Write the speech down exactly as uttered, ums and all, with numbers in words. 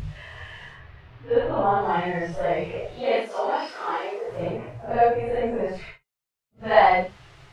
This one-liners, like, he had so much time to think about these things, and that